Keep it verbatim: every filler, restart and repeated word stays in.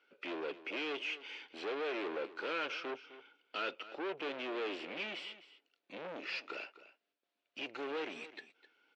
Пила печь, заварила кашу, откуда ни возьмись, мышка, и говорит: